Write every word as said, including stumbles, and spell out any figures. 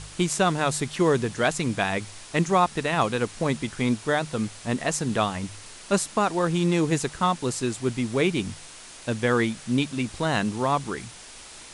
He somehow secured the dressing bag and dropped it out at a point between Grantham and Essendine, a spot where he knew his accomplices would be waiting. A very neatly planned robbery.